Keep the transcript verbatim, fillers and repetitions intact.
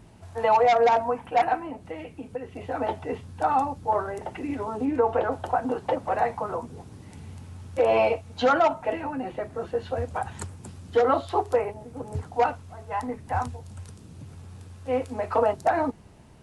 Le voy a hablar muy claramente y precisamente he estado por escribir un libro, pero cuando esté fuera de Colombia. Eh, yo no creo en ese proceso de paz. Yo lo supe en dos mil cuatro allá en el campo. Eh, me comentaron